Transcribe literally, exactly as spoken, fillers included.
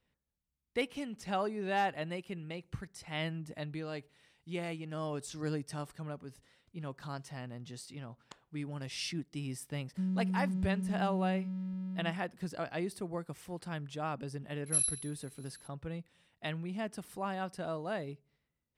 They can tell you that, and they can make pretend and be like, yeah, you know, it's really tough coming up with, you know, content and just, you know, we want to shoot these things. Like, I've been to L A, and I had, because I, I used to work a full-time job as an editor and producer for this company, and we had to fly out to L A